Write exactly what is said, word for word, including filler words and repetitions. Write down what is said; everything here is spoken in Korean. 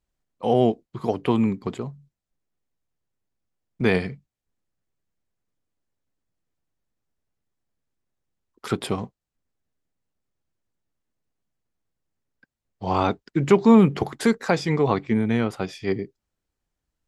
어, 그 어떤 거죠? 네, 그렇죠. 와, 조금 독특하신 것 같기는 해요, 사실.